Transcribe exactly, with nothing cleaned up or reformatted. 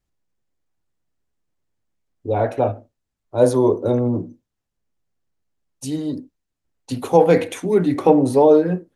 Ja, klar. Also ähm, die, die Korrektur, die kommen soll,